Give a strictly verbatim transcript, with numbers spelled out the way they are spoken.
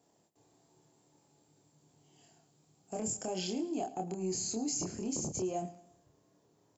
расскажи мне об иисусе христе